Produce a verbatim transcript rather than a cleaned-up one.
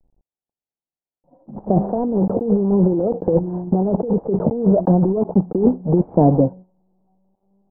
Sa femme trouve une enveloppe dans laquelle se trouve un doigt coupé de Sade.